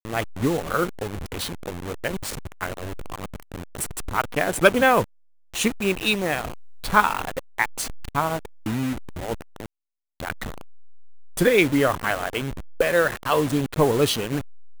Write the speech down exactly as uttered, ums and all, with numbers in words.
like your organization or events, this podcast, let me know. Shoot me an email, Todd at Todd B Walton dot com. Today we are highlighting Better Housing Coalition